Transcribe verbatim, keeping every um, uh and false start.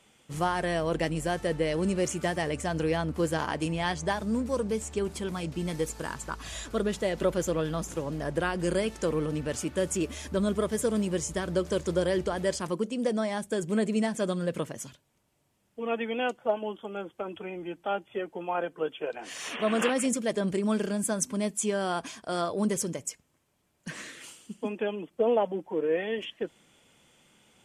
Vară organizată de Universitatea Alexandru Ioan Cuza din Iași, dar nu vorbesc eu cel mai bine despre asta. Vorbește profesorul nostru drag, rectorul Universității, domnul profesor universitar doctor Tudorel Toader, și a făcut timp de noi astăzi. Bună dimineața, domnule profesor! Bună dimineața, mulțumesc pentru invitație, cu mare plăcere. Vă mulțumesc din suflet. În primul rând să-mi spuneți uh, unde sunteți. Suntem, stăm la București,